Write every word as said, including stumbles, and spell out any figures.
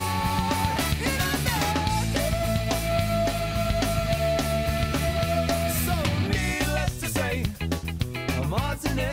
So needless to say, Martin